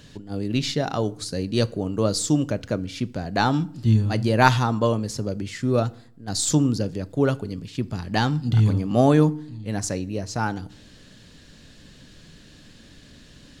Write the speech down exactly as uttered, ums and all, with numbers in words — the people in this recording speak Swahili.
kunawilisha au kusaidia kuondoa sumu katika mishipa ya damu, Dio. majeraha ambayo yamesababishwa na sumu za vyakula kwenye mishipa ya damu na kwenye moyo, mm. inasaidia sana.